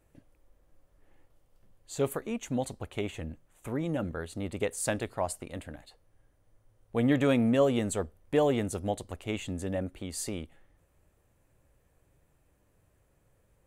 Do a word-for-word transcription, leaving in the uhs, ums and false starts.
So for each multiplication, three numbers need to get sent across the internet. When you're doing millions or billions of multiplications in M P C,